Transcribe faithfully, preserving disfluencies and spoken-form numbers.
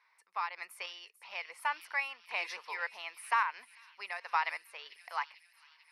vitamin C paired with sunscreen, paired Beautiful. with European sun. We know that vitamin C, like,